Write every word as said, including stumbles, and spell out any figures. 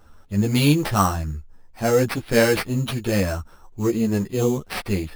In the meantime, Herod's affairs in Judea were in an ill state.